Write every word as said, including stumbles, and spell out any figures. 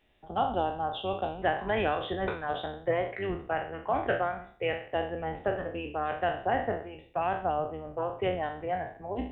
Nu, atgādināt šo, ka tā nejauši nezināšanas dēļ kļūt par kontrabandistu, tad mēs sadarbībā ar Dabas aizsardzības pārvaldi un Valsts ieņēmuma dienesta muitas